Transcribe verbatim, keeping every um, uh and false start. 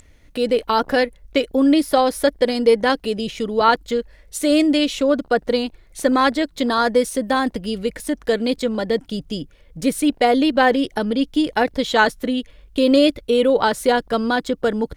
दे द्हाके दे आखर ते उन्नी सौ सत्तरें दे द्हाके दी शुरुआत च सेन दे शोधपत्रें समाजक चुनाऽ दे सिद्धांत गी विकसत करने च मदद कीती, जिस्सी पैह्‌ली बारी अमरीकी अर्थशास्त्री केनेथ एरो आसेआ कम्मा च प्रमुखता दित्ती गेई।